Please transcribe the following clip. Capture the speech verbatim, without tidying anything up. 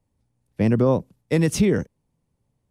Vanderbilt, and it's here.